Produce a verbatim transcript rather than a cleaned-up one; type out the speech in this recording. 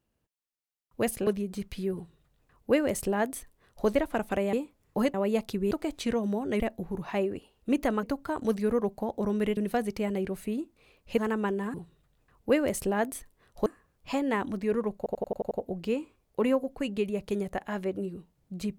Westlands gũthiĩ G P U. Wĩ Westlands, hũthĩra barabara ya ũhĩtũke Waiyaki Way, ũhĩtũke Chiromo na ire Uhuru Highway. Mita mahĩtũka mũthiũrũrũko ũrũmĩrĩre University ya Nairobi, hĩtana mana. Wĩ Westlands, hena mũthiũrũrũko ũngĩ ũrĩa ũgũkũingĩria Kenyatta Avenue. G